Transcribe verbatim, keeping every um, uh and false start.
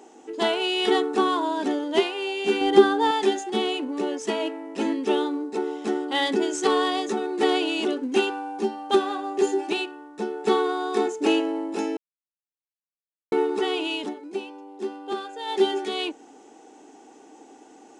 played upon a ladle, and his name was Aiken Drum, and his eyes were made of meatballs, meatballs, meat, made of meatballs, and his name